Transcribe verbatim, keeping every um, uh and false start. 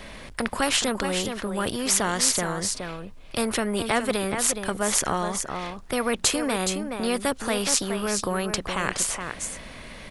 Unquestionably, Unquestionably from what you saw, Stone, Stone, and from the, and evidence, from the evidence of us all, of us all there were two, there men, were two men near the place, near the place you were going, you were to, going pass. to pass.